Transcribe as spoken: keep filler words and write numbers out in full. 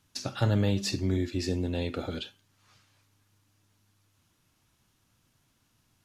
for animated movies in the neighborhood.